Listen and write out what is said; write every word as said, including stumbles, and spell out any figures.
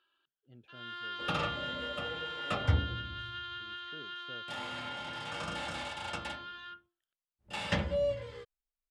in terms of uh, these truths. So